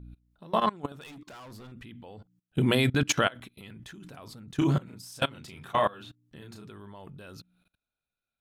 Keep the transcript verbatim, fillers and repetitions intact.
along with eight thousand people who made the trek in two thousand two hundred seventeen cars into the remote desert.